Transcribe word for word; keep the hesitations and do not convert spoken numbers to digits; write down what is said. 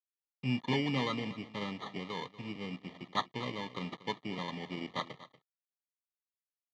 Inclou un element diferenciador i identificable del transport i de la mobilitat.